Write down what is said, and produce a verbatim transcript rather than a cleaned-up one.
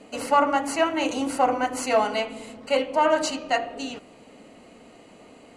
di formazione e informazione che il Polo Città Attiva